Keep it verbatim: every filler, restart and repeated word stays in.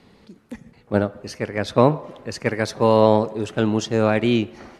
Bueno, eskerrik asko, eskerrik asko Euskal Museoari